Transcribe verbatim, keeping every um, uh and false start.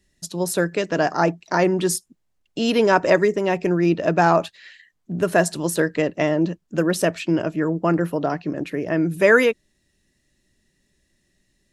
festival circuit that I, I I'm just eating up everything I can read about the festival circuit and the reception of your wonderful documentary. I'm very